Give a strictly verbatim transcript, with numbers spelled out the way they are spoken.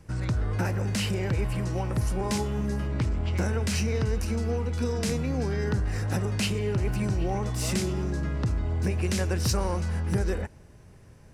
I don't care if you wanna flow, I don't care if you wanna go anywhere, I don't care if you want to make another song, another